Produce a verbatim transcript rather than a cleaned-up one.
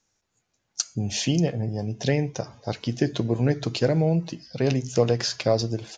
Infine, negli anni trenta, l'architetto Brunetto Chiaramonti realizzò l'ex Casa del Fabbro.